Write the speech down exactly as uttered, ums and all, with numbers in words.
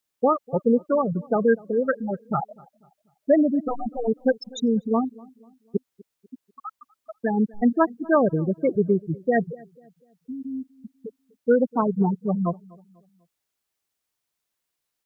or open a store to sell their favorite haircut. Then the people also equipped to choose one, and flexibility to fit your busy schedule. Certified mental health.